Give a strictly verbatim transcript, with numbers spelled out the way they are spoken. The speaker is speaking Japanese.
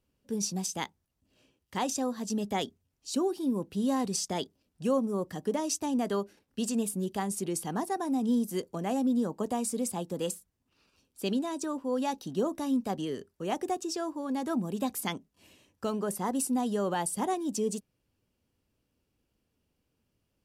分しました。会社を始めたい、商品を ピーアール したい、業務を拡大したいなど、ビジネスに関する様々なニーズ、お悩みにお答えするサイトです。セミナー情報や起業家インタビュー、お役立ち情報など盛りだくさん。今後サービス内容はさらに充実。